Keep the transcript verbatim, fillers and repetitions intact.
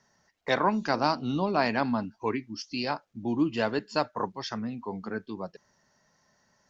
Erronka da nola eraman hori guztia burujabetza proposamen konkretu batetara.